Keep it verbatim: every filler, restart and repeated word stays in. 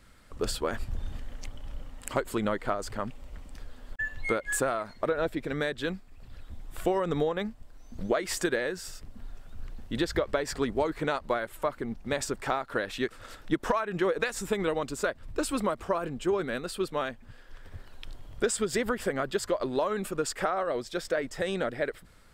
this way. Hopefully no cars come. But uh, I don't know if you can imagine, four in the morning, wasted as, you just got basically woken up by a fucking massive car crash. You, your pride and joy, that's the thing that I want to say. This was my pride and joy, man. This was my, this was everything. I just got a loan for this car. I was just eighteen. I'd had it